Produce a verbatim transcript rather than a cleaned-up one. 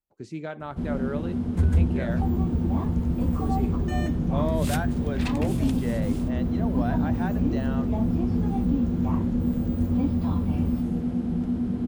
because he got knocked out early. The pink hair. Who was he? Oh, that was O B J. And you know what? I had him down.